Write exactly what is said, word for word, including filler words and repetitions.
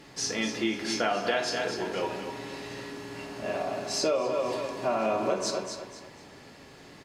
This antique style desk that we're building. Uh, so uh, let's. let's